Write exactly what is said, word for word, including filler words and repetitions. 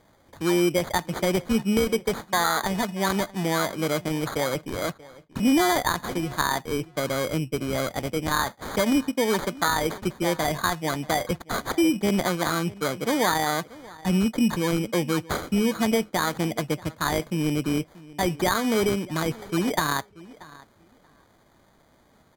through this episode. If you've made it this far, I have one more little thing to share with you. You know, I actually have a photo and video editing app. So many people were surprised to hear that I have one, but it's actually been around for a little while, and you can join over two hundred thousand of the Papaya community by downloading my free app